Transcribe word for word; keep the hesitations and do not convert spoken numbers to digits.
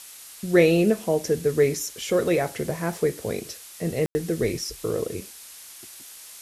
Rain halted the race shortly after the halfway point and ended the race early.